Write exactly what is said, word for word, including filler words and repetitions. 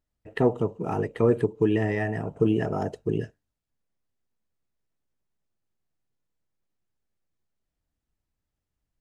الكوكب على الكواكب كلها يعني، أو كل الأبعاد كلها.